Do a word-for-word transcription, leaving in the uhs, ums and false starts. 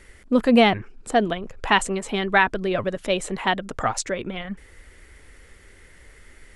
"Look again," said Link, passing his hand rapidly over the face and head of the prostrate man.